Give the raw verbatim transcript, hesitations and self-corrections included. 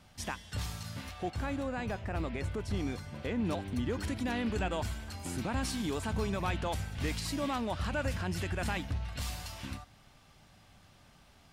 した。北海道大学からのゲストチーム縁の魅力的な演舞など素晴らしいよさこいの舞と歴史ロマンを肌で感じてください。